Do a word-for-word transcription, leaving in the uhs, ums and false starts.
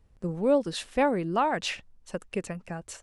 "The world is very large," said Kit and Kat.